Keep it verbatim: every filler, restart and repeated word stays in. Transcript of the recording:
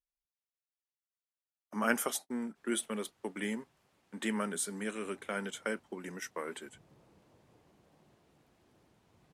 Am einfachsten löst man das Problem, indem man es in mehrere kleine Teilprobleme spaltet.